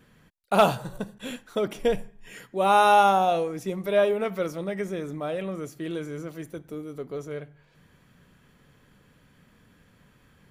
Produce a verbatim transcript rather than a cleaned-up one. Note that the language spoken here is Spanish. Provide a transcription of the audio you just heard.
Ah, ok. Wow, siempre hay una persona que se desmaya en los desfiles y ese fuiste tú, te tocó ser.